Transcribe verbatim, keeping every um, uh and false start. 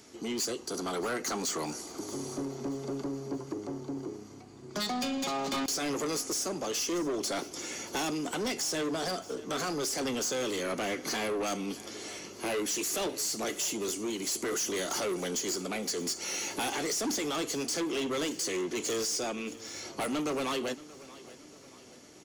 Music, doesn't matter where it comes from. Sang from us, The Sun by Shearwater. Um, and next, so Mohammed was telling us earlier about how um, how she felt like she was really spiritually at home when she's in the mountains. Uh, and it's something I can totally relate to, because um, I remember when I went